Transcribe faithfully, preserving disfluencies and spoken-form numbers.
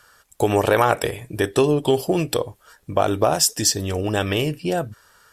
Como remate de todo el conjunto, Balbás diseñó una media